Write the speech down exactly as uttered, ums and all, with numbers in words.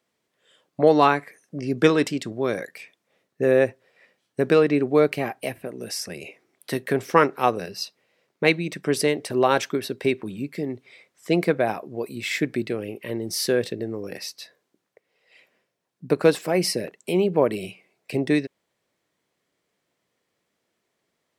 More like the ability to work, the, the ability to work out effortlessly, to confront others, maybe to present to large groups of people. You can think about what you should be doing and insert it in the list. Because face it, anybody can do